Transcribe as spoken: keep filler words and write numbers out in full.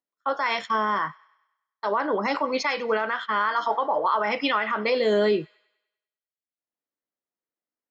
เข้าใจค่ะ แต่ว่าหนูให้คุณวิชัยดูแล้วนะคะ แล้วเขาก็บอกว่า เอาไว้ให้พี่น้อยทำได้เลย